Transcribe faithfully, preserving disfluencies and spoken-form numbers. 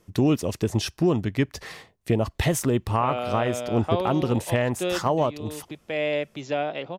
Doles auf dessen Spuren begibt, wie er nach Paisley Park reist und mit anderen Fans trauert und